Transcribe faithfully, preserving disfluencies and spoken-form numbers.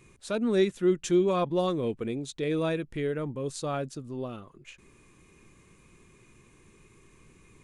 Suddenly, through two oblong openings, daylight appeared on both sides of the lounge.